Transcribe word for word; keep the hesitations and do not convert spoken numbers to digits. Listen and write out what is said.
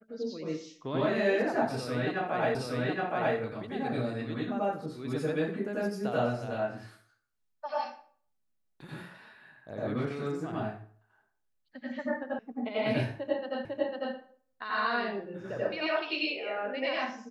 cuscuz. Conheço, a pessoa aí na Paraíba, a pessoa aí na Paraíba, Campina Grande, no meio do Mato Cuscuz, é mesmo que está visitando a cidade. É gostoso demais. É. Ai, meu Deus do céu. Pior que eu nem acho